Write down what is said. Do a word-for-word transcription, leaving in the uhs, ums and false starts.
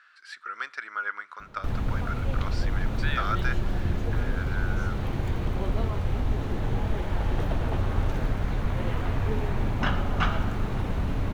Sicuramente rimarremo in contatto poi per le prossime puntate. Sì.